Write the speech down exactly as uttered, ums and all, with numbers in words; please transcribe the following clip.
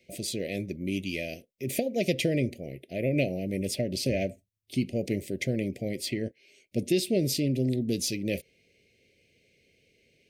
officer and the media. It felt like a turning point. I don't know. I mean, it's hard to say. I keep hoping for turning points here, but this one seemed a little bit significant.